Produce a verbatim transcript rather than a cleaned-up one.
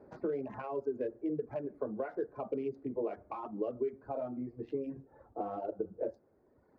mastering houses as independent from record companies. People like Bob Ludwig cut on these machines. Uh, the, as